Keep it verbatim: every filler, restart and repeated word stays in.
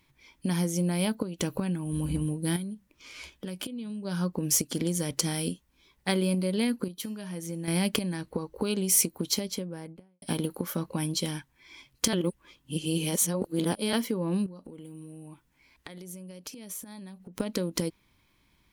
na hazina yako itakuwa na umuhimu gani? Lakini mbwa hakumsikiliza tai. Aliendelea kuichunga hazina yake, na kwa kweli siku chache baadaye alikufa kwa njaa. Talo, hii hasa wila afya wa mbwa ulimuua. Alizingatia sana kupata utajiri